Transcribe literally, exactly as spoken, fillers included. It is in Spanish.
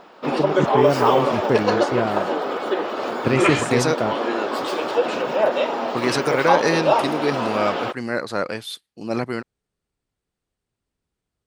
Es como si estoy ganando una experiencia trescientos sesenta. Porque esa carrera eh, entiendo que es nueva, es primera, o sea, es una de las primeras